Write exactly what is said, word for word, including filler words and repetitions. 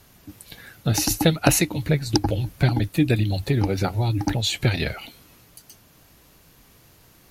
Un système assez complexe de pompes permettait d'alimenter le réservoir du plan supérieur.